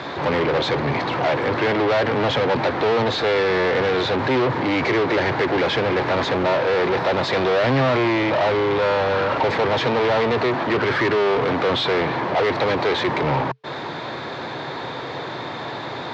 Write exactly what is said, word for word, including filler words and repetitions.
disponible para ser ministro. A ver, en primer lugar, no se me contactó en ese, en ese sentido y creo que las especulaciones le están haciendo, eh, le están haciendo daño a la conformación del gabinete. Yo prefiero entonces abiertamente decir que no.